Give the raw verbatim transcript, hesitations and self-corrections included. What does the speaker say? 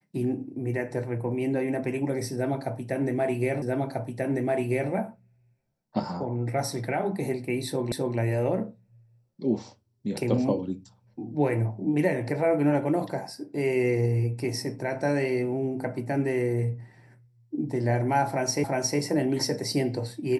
Y mira, te recomiendo, hay una película que se llama Capitán de Mar y Guerra, se llama Capitán de Mar y Guerra, Ajá. con Russell Crowe, que es el que hizo, hizo Gladiador, Uf, mi que actor mu- favorito. bueno, mira, qué raro que no la conozcas, eh, que se trata de un capitán de, de la Armada francesa, francesa en el mil setecientos y